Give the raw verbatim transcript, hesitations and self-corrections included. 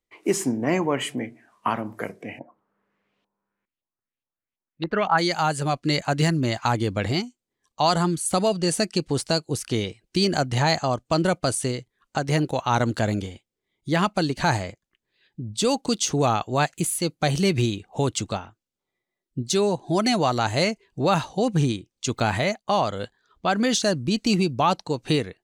इस नए वर्ष में आरंभ करते हैं। मित्रों, आइए आज हम अपने अध्ययन में आगे बढ़ें और हम सबोपदेशक की पुस्तक उसके तीन अध्याय और पंद्रह पद से अध्ययन को आरंभ करेंगे। यहाँ पर लिखा है, जो कुछ हुआ वह इससे पहले भी हो चुका, जो होने वाला है वह हो भी चुका है, और परमेश्वर बीती हुई बात को फिर